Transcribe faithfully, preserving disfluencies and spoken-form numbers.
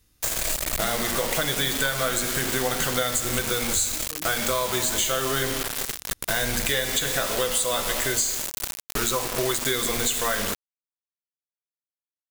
And we've got plenty of these demos if people do want to come down to the Midlands and Derby's, the showroom. And again, check out the website because there's always deals on this frame.